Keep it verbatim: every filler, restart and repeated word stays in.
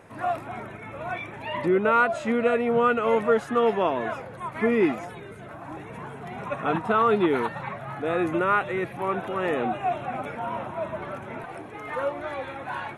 Do not shoot anyone over snowballs, please. I'm telling you, that is not a fun plan.